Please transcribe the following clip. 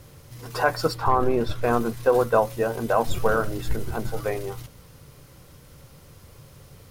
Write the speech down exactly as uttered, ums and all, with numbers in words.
The Texas Tommy is found in Philadelphia and elsewhere in eastern Pennsylvania.